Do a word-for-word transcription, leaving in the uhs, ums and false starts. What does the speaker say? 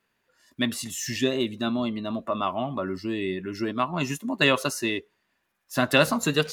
Même si le sujet est évidemment éminemment pas marrant, bah, le, jeu est, le jeu est marrant. Et justement, d'ailleurs, ça, c'est, c'est intéressant de se dire